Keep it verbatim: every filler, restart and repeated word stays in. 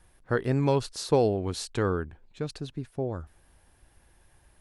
Her inmost soul was stirred, just as before.